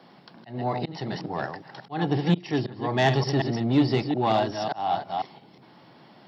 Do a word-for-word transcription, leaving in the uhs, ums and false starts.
and more intimate work. One of the features of Romanticism in music was uh,